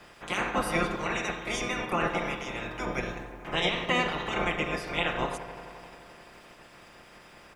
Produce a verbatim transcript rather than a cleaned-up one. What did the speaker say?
Campus used only the premium quality material to build. The entire upper material is made up of